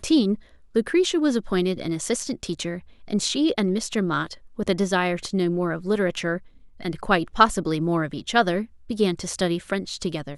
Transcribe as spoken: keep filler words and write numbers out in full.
Teen, Lucretia was appointed an assistant teacher, and she and Mister Mott, with a desire to know more of literature, and quite possibly more of each other, began to study French together.